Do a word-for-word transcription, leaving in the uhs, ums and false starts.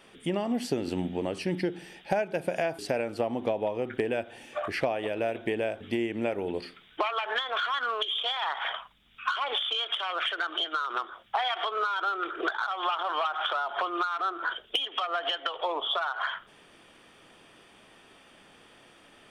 İnanırsınızmı buna? Çünki hər dəfə əfv sərəncamı qabağı belə şayələr, belə deyimlər olur. Valla mən həmişə hər şeyə çalışıram, inanım. Əgər bunların Allahı varsa, bunların bir balaca da olsa